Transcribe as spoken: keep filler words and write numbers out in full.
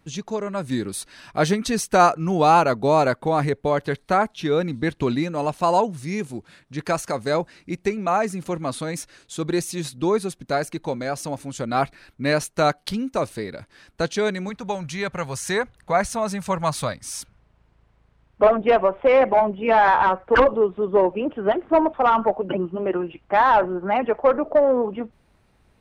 de coronavírus. A gente está no ar agora com a repórter Tatiane Bertolino, ela fala ao vivo de Cascavel e tem mais informações sobre esses dois hospitais que começam a funcionar nesta quinta-feira. Tatiane, muito bom dia para você. Quais são as informações? Bom dia a você, bom dia a todos os ouvintes. Antes vamos falar um pouco dos números de casos, né? De acordo com o